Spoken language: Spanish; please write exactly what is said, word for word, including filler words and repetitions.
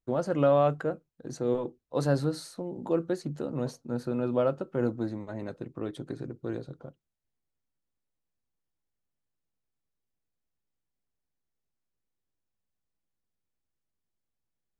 ¿Cómo hacer la vaca? Eso, o sea, eso es un golpecito, no es, no, eso no es barato, pero pues imagínate el provecho que se le podría sacar.